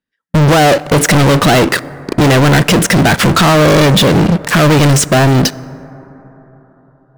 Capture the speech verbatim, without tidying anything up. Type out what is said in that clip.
what it's going to look like, you know, when our kids come back from college, and how are we going to spend